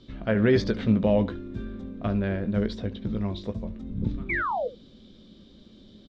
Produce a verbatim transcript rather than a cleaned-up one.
I raised it from the bog, and uh, now it's time to put the non-slip on.